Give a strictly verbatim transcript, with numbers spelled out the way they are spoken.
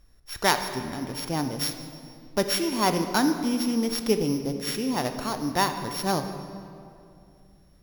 Scraps didn't understand this, but she had an uneasy misgiving that she had a cotton back herself.